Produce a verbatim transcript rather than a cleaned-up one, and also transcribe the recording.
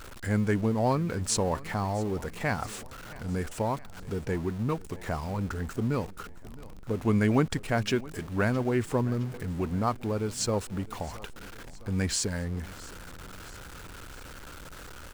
And they went on and saw a cow with a calf, and they thought that they would milk the cow and drink the milk. But when they went to catch it, it ran away from them and would not let itself be caught. And they sang,